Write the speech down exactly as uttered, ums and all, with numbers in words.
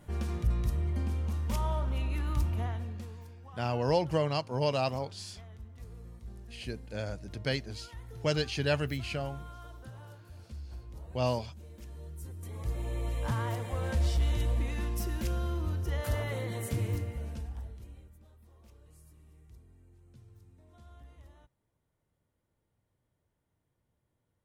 Now, we're all grown up, we're all adults. Should uh, the debate is whether it should ever be shown. Well,